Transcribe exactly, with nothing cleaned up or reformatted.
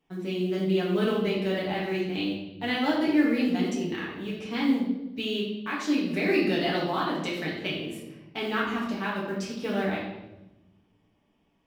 something than be a little bit good at everything. And I love that you're reinventing that. You can be actually very good at a lot of different things and not have to have a particular